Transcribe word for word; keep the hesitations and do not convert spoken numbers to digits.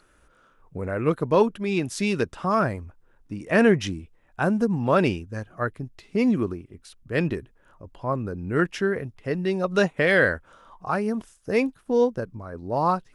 When I look about me and see the time, the energy, and the money that are continually expended upon the nurture and tending of the hair, I am thankful that my lot